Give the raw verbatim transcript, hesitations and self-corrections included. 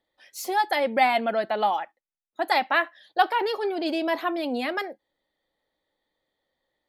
เชื่อใจแบรนด์มาโดยตลอดเข้าใจเปล่าแล้วการที่คุณอยู่ดีๆมาทำอย่างเงี้ยมัน